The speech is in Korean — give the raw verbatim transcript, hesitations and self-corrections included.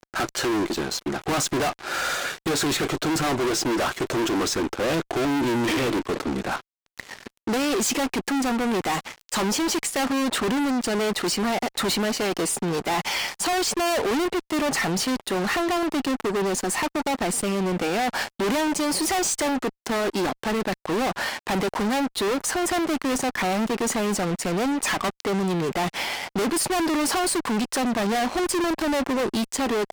박찬영 기자였습니다. 고맙습니다. 이어서 이 시각 교통 상황 보겠습니다. 교통정보센터의 공인혜 리포터입니다. 네, 이 시각 교통정보입니다. 점심 식사 후 졸음운전에 조심하, 조심하셔야겠습니다. 서울시내 올림픽대로 잠실쪽 한강대교 부근에서 사고가 발생했는데요. 노량진 수산시장부터 이 여파를 받고요. 반대 공항 쪽 성산대교에서 가양대교 사이 정체는 작업 때문입니다. 내부순환도로 서울수 분기점 방향 홍지문 터널 부근 이 차로에